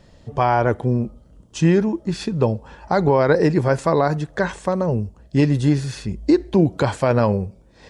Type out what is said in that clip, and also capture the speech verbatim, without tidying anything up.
Para com Tiro e Sidom. Agora ele vai falar de Cafarnaum. E ele diz assim: e tu, Cafarnaum,